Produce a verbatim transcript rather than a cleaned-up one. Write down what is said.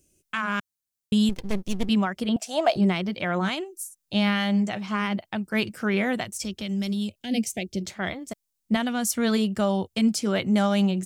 I lead the B two B marketing team at United Airlines, and I've had a great career that's taken many unexpected turns. None of us really go into it knowing